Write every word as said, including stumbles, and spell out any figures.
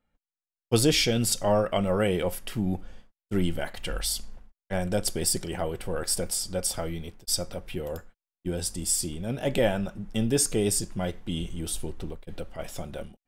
positions are an array of two, three vectors. And that's basically how it works. That's that's how you need to set up your U S D scene. And again, in this case, it might be useful to look at the Python demo.